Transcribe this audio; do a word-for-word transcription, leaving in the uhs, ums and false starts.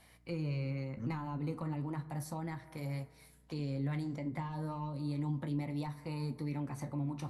Eh, nada, hablé con algunas personas que, que lo han intentado y en un primer viaje tuvieron que hacer como muchos